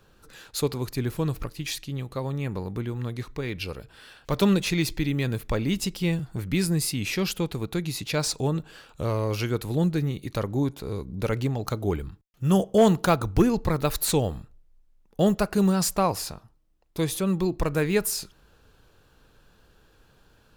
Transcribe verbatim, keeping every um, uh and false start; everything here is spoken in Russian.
Сотовых телефонов практически ни у кого не было, были у многих пейджеры. Потом начались перемены в политике, в бизнесе, еще что-то. В итоге сейчас он э, живет в Лондоне и торгует э, дорогим алкоголем. Но он как был продавцом, он так им и остался. То есть он был продавец.